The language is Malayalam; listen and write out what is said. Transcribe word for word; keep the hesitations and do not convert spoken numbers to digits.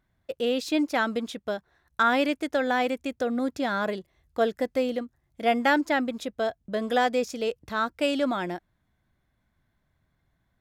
ഏഷ്യൻ ചാമ്പ്യൻഷിപ്പ് ആയിരത്തിതൊള്ളായിരത്തിതൊണ്ണൂറ്റിആറിൽ കൊൽക്കത്തയിലും രണ്ടാം ചാമ്പ്യൻഷിപ്പ് ബംഗ്ലാദേശിലെ ധാക്കയിലുമാണ്.